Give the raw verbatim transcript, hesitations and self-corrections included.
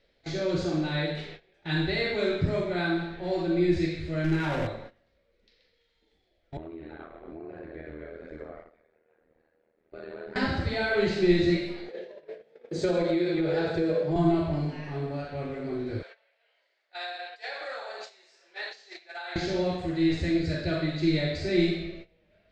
show some night, and they will program all the music for an hour. Only an hour. I won't let them get away with it. But it will have to be Irish music, so you, you have to hone up on, on what, what we're going to do. Uh, Deborah, when she's mentioning that I show up for these things at W G X C,